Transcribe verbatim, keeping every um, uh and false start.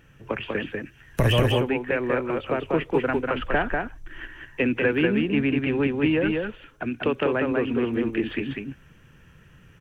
per cent. Això vol dir que els barcos podran pescar entre vint i vint-i-vuit dies en tot l'any dos mil vint-i-cinc.